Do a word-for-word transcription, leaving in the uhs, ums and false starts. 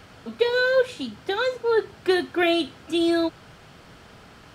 Though she does look a great deal